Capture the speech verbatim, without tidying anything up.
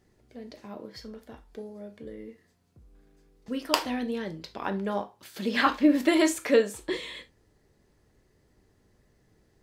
Blend it out with some of that Bora blue. We got there in the end, but I'm not fully happy with this because